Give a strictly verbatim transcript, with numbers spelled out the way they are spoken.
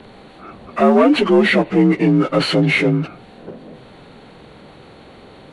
I want to go shopping in Ascension.